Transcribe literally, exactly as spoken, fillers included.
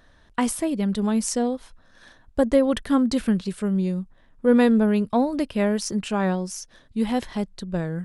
I say them to myself, but they would come differently from you, remembering all the cares and trials you have had to bear.